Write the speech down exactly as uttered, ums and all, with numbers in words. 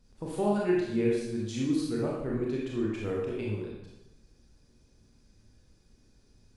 For four hundred years, the Jews were not permitted to return to England.